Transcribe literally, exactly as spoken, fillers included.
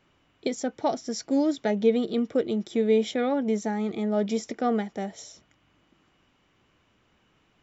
it supports the schools by giving input in curatorial design and logistical matters